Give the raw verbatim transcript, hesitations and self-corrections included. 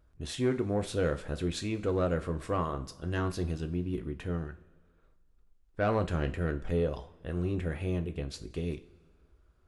Monsieur de Morcerf has received a letter from Franz announcing his immediate return. Valentine turned pale and leaned her hand against the gate.